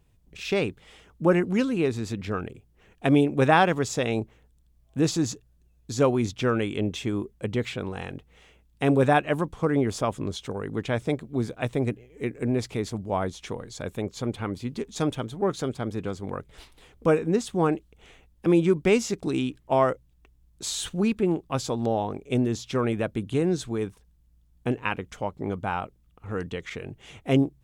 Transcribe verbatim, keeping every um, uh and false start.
shape. What it really is is a journey. I mean, without ever saying, this is Zoe's journey into addiction land, and without ever putting yourself in the story, which I think was, I think in, in this case, a wise choice. I think sometimes you do, sometimes it works, sometimes it doesn't work. But in this one, I mean, you basically are sweeping us along in this journey that begins with an addict talking about her addiction. And